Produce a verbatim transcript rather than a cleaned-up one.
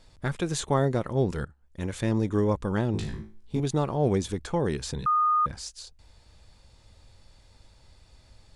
After the squire got older, and a family grew up around him, he was not always victorious in his tests.